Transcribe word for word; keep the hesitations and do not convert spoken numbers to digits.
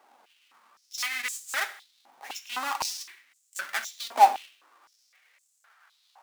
Peristiwa